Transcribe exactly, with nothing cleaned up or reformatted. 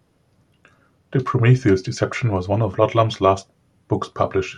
The Prometheus Deception was one of Ludlum's last books published.